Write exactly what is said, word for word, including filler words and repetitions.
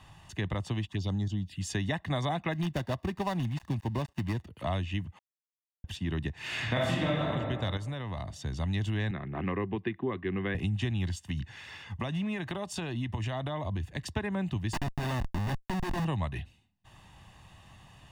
pracoviště zaměřující se jak na základní, tak aplikovaný výzkum v oblasti věd a živ v přírodě. Například Alžběta Reznerová se zaměřuje na nanorobotiku a genové inženýrství. Vladimír Kroc ji požádal, aby v experimentu vysvětlila dohromady.